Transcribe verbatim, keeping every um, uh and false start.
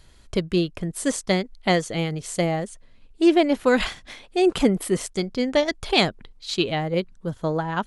to be consistent, as Annie says, even if we're inconsistent in the attempt, she added with a laugh.